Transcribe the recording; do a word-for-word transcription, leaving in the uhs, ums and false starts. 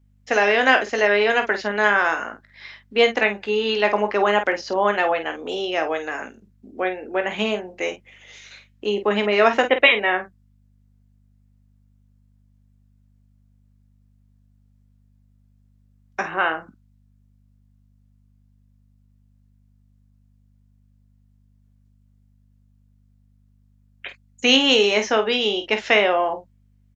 Se la ve una, se le veía una persona bien tranquila, como que buena persona, buena amiga, buena, buen, buena gente. Y pues y me dio bastante pena. Ajá. Sí, eso vi, qué feo.